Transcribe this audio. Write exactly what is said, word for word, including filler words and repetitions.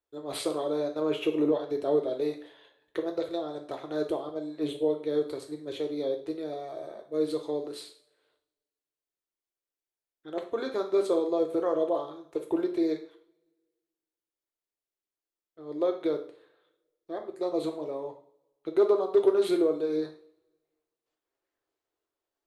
مأثّرة عليَّ، إنّما الشغل الواحد يتعوّد عليه، كمان داخلين على امتحانات وعمل الأسبوع الجاي وتسليم مشاريع، الدنيا بايظة خالص. أنا في كلية هندسة والله فرقة رابعة، أنت في كلية إيه؟ والله بجد. يا عم طلعنا زملا أهو. الجدول عندكم نزل والّا إيه؟